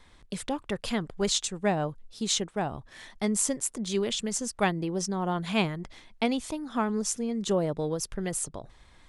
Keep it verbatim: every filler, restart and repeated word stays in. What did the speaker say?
If Doctor Kemp wished to row, he should row, and since the Jewish Missus Grundy was not on hand, anything harmlessly enjoyable was permissible.